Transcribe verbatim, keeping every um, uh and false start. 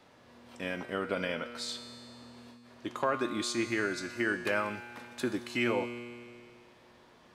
and aerodynamics. The card that you see here is adhered down to the keel